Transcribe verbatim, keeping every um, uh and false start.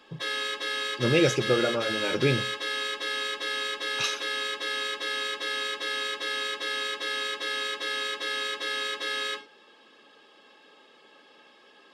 No me digas que programaban en Arduino.